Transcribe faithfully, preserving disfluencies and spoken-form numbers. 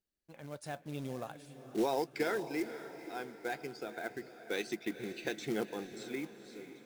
And what's happening in your life? Well, currently I'm back in South Africa, basically been catching up on sleep since